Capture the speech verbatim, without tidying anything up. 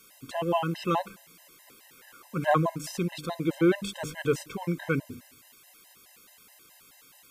Terroranschlag. Und wir haben uns ziemlich daran gewöhnt, dass wir das tun können.